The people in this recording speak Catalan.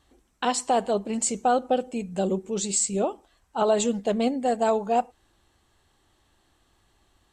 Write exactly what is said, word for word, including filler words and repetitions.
Ha estat el principal partit de l'oposició a l'Ajuntament de Daugava.